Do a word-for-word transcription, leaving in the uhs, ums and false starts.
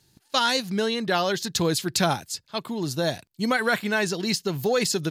five million dollars to Toys for Tots. How cool is that? You might recognize at least the voice of the